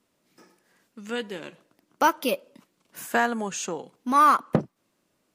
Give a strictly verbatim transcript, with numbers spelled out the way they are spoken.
Vödör. Bucket. Felmosó. Mop.